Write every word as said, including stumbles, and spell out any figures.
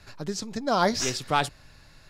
I did something nice. Yeah, surprise.